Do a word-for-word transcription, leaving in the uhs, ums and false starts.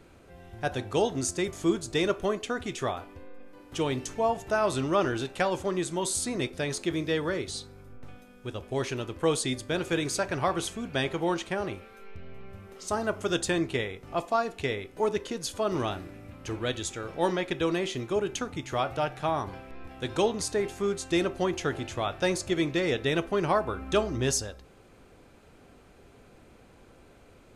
at the Golden State Foods Dana Point Turkey Trot. Join twelve thousand runners at California's most scenic Thanksgiving Day race, with a portion of the proceeds benefiting Second Harvest Food Bank of Orange County. Sign up for the ten K, a five K, or the Kids Fun Run. To register or make a donation, go to turkey trot dot com. The Golden State Foods Dana Point Turkey Trot, Thanksgiving Day at Dana Point Harbor. Don't miss it.